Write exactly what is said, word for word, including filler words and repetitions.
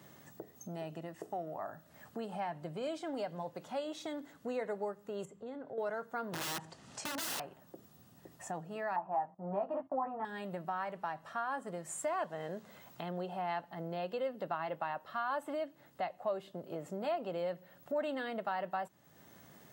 negative four. We have division, we have multiplication. We are to work these in order from left to right. So here I have negative forty-nine divided by positive seven, and we have a negative divided by a positive. That quotient is negative. forty-nine divided by